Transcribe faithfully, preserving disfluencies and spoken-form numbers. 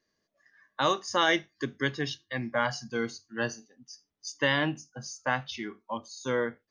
Outside the British ambassador's residence stands a statue of Sir